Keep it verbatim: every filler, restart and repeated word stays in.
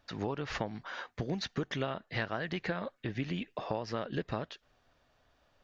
wurde vom Brunsbütteler Heraldiker Willi Horser-Lippert